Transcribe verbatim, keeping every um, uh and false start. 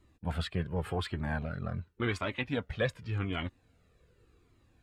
hvor, forskel, hvor forskellen er eller eller andet. Men hvis der ikke rigtig er plads til de her nuancer,